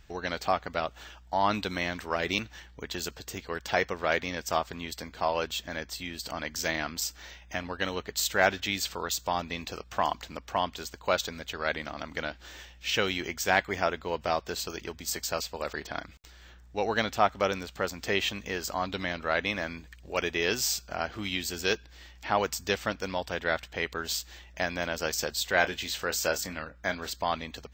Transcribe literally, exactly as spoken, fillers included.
We're going to talk about on-demand writing, which is a particular type of writing. It's often used in college and it's used on exams. And we're going to look at strategies for responding to the prompt. And the prompt is the question that you're writing on. I'm going to show you exactly how to go about this so that you'll be successful every time. What we're going to talk about in this presentation is on-demand writing and what it is, uh, who uses it, how it's different than multi-draft papers, and then, as I said, strategies for assessing or, and responding to the